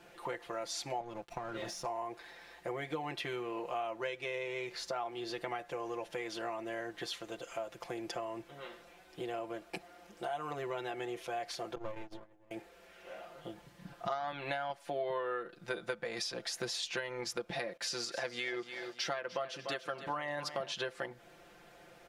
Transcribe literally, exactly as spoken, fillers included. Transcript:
quick for a small little part yeah. of a song. And we go into uh, reggae style music. I might throw a little phaser on there just for the uh, the clean tone, mm-hmm. you know. But I don't really run that many effects, no delays or anything. Yeah. Um, now for the the basics, the strings, the picks. Is, have you tried a bunch of different brands, bunch of different